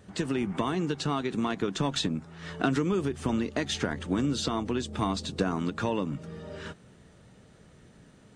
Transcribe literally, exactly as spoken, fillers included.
Actively bind the target mycotoxin and remove it from the extract when the sample is passed down the column.